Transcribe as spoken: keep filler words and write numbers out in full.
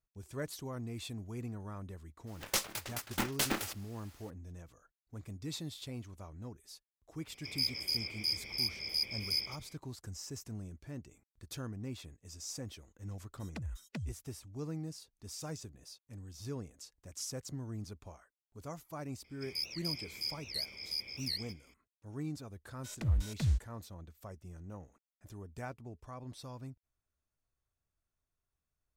With threats to our nation waiting around every corner, adaptability is more important than ever. When conditions change without notice, quick strategic thinking is crucial. And with obstacles consistently impending, determination is essential in overcoming them. It's this willingness, decisiveness, and resilience that sets Marines apart. With our fighting spirit, we don't just fight battles, we win them. Marines are the constant our nation counts on to fight the unknown. And through adaptable problem solving,